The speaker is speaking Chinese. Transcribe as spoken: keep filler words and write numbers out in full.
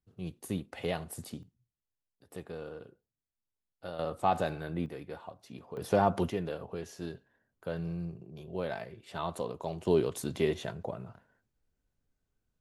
你自己培养自己这个呃发展能力的一个好机会，所以它不见得会是跟你未来想要走的工作有直接相关啦。